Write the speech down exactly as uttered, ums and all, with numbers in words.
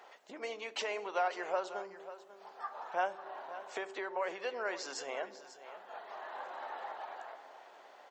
Do you mean you came without your husband? Huh? fifty or more. He didn't raise his hand.